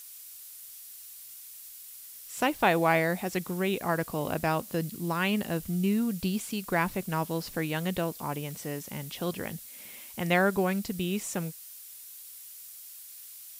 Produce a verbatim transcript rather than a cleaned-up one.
Sci-Fi Wire has a great article about the line of new D C graphic novels for young adult audiences and children, and there are going to be some